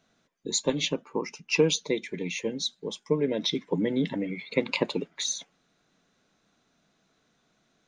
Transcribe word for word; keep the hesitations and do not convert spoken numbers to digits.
The Spanish approach to church-state relations was problematic for many American Catholics.